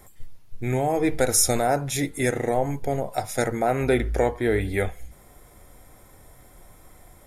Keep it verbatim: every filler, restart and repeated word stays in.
Nuovi personaggi irrompono affermando il proprio io.